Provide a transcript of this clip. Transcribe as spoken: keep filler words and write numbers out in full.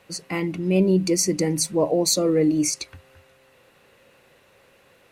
And many dissidents were also released.